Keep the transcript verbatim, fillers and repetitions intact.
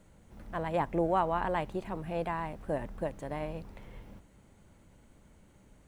อะไรอยากรู้ว่าว่าอะไรที่ทำให้ได้เผื่อเผื่อจะได้